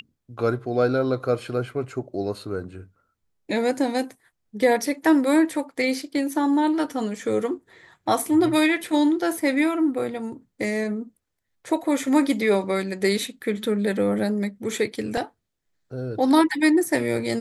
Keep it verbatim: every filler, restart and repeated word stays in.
garip olaylarla karşılaşma çok olası bence. Evet, evet. Gerçekten böyle çok değişik insanlarla tanışıyorum. Hı Aslında hı. böyle çoğunu da seviyorum böyle e, çok hoşuma gidiyor böyle değişik kültürleri öğrenmek bu şekilde. Evet. Onlar da beni seviyor